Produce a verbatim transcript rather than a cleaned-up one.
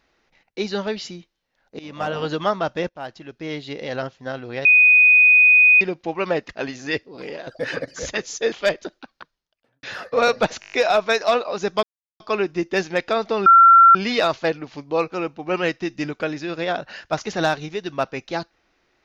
Et ils ont réussi. Et malheureusement, Mbappé est parti, le P S G est allé en finale, le Real. Et le problème est réalisé au Real. C'est, c'est fait. Ouais, parce qu'en fait, on ne sait pas qu'on le déteste, mais quand on lit en fait le football, que le problème a été délocalisé au Real. Parce que c'est l'arrivée de Mbappé qui a